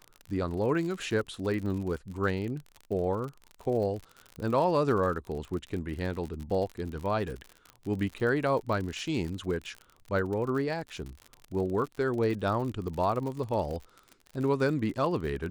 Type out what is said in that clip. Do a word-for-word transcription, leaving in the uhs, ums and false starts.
the unloading of ships laden with grain, ore, coal, and all other articles which can be handled in bulk and divided, will be carried out by machines which, by rotary action, will work their way down to the bottom of the hull and will then be elevated